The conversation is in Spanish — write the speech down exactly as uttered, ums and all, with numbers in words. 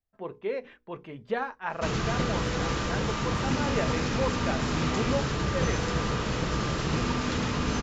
¿Por qué? Porque ya arrancamos Caminando por Samaria, el podcast. Ninguno interesa.